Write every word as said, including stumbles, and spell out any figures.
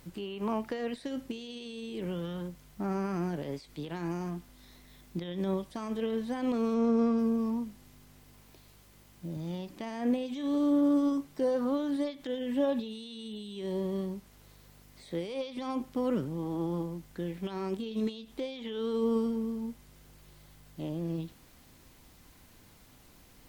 que mon cœur soupire en respirant de nos tendres amours. Et à mes joues que vous êtes jolie, c'est donc pour vous que je languis nuit et jour. Et